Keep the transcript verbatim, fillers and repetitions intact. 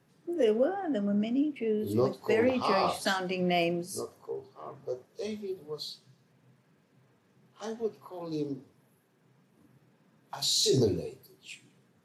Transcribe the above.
There were. There were many Jews Not with very Jewish-sounding names. Not cold hard, but David was, I would call him assimilated Jew.